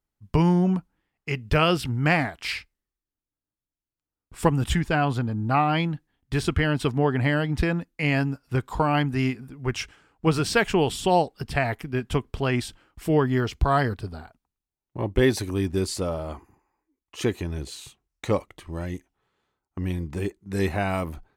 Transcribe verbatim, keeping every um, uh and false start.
boom, it does match from the two thousand nine disappearance of Morgan Harrington and the crime, the which was a sexual assault attack that took place four years prior to that. Well, basically, this uh, chicken is cooked, right? I mean, they they have